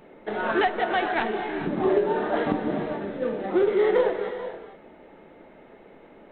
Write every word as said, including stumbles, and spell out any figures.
Look at my dress.